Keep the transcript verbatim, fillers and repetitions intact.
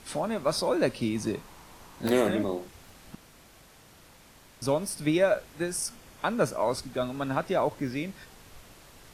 vorne, was soll der Käse? Ja, genau. Sonst wäre das anders ausgegangen. Und man hat ja auch gesehen,